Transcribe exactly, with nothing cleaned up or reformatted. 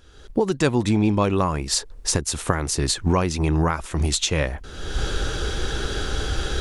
"What the devil do you mean by lies?" said Sir Francis, rising in wrath from his chair.